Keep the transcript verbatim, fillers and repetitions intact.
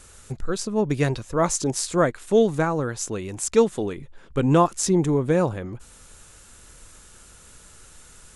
And Percival began to thrust and strike full valorously and skillfully, but naught seemed to avail him.